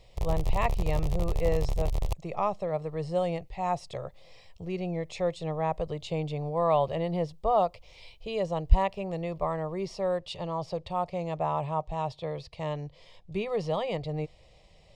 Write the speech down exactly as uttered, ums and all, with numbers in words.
Glenn Packiam, who is the, the author of The Resilient Pastor, Leading Your Church in a Rapidly Changing World. And in his book, he is unpacking the new Barna research and also talking about how pastors can be resilient in the